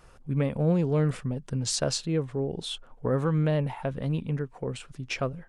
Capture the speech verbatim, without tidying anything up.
We may only learn from it the necessity of rules wherever men have any intercourse with each other.